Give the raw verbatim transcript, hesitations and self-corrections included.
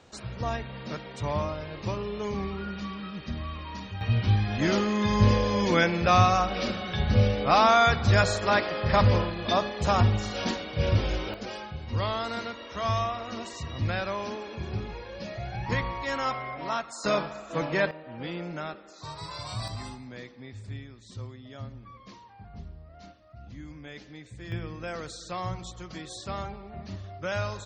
Like a toy balloon, you and I are just like a couple of tots running across a meadow, picking up lots of forget-me-nots. You make me feel so young. You make me feel there are songs to be sung, bells